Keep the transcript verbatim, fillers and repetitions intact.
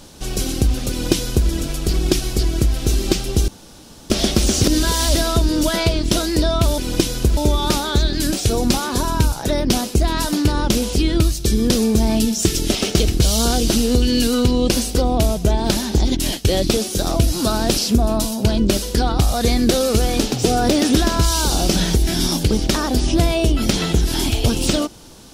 There's just so much more when you're caught in the race. What is love without a flame?